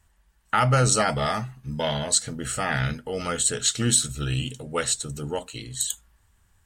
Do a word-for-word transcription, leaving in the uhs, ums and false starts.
Abba Zaba bars can be found almost exclusively west of the Rockies.